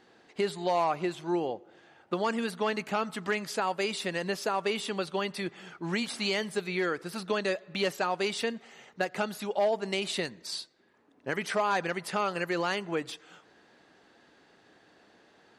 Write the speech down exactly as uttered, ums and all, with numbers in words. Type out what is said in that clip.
His law, His rule. The one who is going to come to bring salvation, and this salvation was going to reach the ends of the earth. This is going to be a salvation that comes to all the nations, and every tribe, and every tongue, and every language.